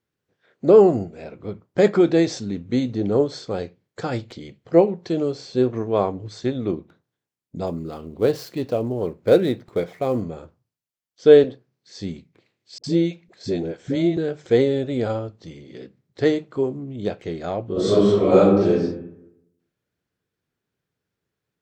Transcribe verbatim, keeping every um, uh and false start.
Non ergo peco des libidinos ae caeci protenos servamus illud, nam languescit amor peritque flamma, sed sic, sic sine fine feriati et tecum iaceabus sosulantes.